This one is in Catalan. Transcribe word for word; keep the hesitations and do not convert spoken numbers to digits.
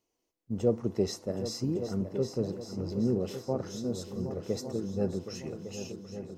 Jo proteste ací amb totes les meues forces contra aquestes deduccions.